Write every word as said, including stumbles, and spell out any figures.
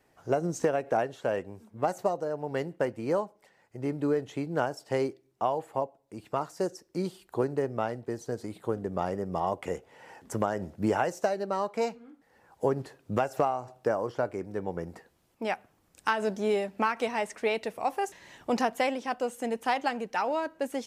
Lass uns direkt einsteigen. Was war der Moment bei dir, in dem du entschieden hast, hey, auf, hopp, ich mache es jetzt, ich gründe mein Business, ich gründe meine Marke. Zum einen, wie heißt deine Marke und was war der ausschlaggebende Moment? Ja, also die Marke heißt Creative Office und tatsächlich hat das eine Zeit lang gedauert, bis ich